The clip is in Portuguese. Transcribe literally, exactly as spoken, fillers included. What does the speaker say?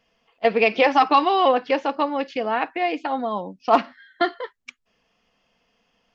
É porque aqui eu só como, aqui eu só como tilápia e salmão. Só.